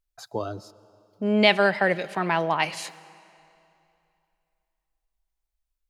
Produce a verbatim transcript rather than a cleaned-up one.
ask was? Never heard of it for my life.